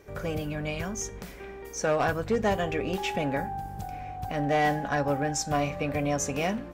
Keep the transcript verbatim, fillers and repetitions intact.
cleaning your nails. So I will do that under each finger, and then I will rinse my fingernails again.